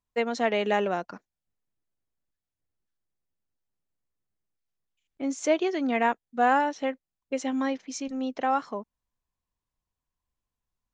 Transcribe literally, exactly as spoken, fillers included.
de mozzarella albahaca. ¿En serio, señora? ¿Va a hacer que sea más difícil mi trabajo?